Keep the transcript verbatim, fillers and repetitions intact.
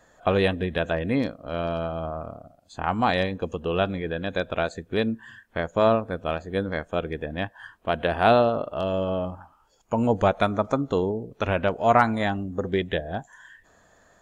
Kalau yang di data ini eh, sama ya, kebetulan gitu ya, tetrasiklin favor, tetrasiklin favor gitu ya. Padahal eh, pengobatan tertentu terhadap orang yang berbeda